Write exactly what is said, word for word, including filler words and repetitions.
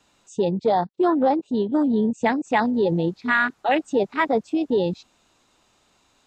闲着用软体露营想想也没差，而且它的缺点是